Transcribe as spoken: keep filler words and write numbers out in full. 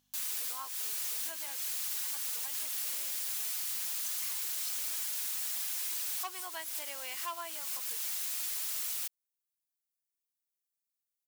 기도 하고 불편해하기도 할 텐데 왠지 잘해주시길 바랍니다. 허밍어반 스테레오의 하와이안 커플 집.